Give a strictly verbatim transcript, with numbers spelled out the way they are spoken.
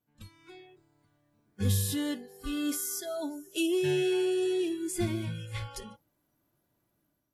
It should be so easy.